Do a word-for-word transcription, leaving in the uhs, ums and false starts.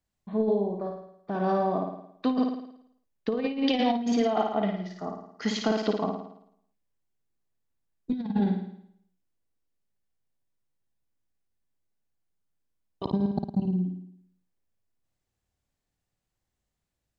方だったら、ど、どういう系のお店があるんですか？串カツとか。うんうん。うん。